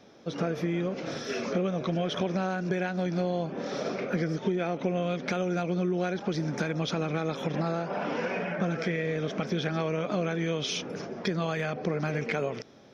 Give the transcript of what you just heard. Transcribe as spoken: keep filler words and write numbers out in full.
Está decidido, pero bueno, como es jornada en verano y no hay que tener cuidado con el calor en algunos lugares, pues intentaremos alargar la jornada para que los partidos sean a horarios que no haya problemas del calor.